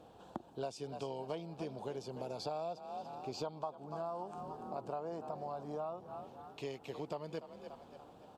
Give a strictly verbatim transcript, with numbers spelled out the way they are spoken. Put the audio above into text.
Las ciento veinte mujeres embarazadas que se han vacunado a través de esta modalidad que, que justamente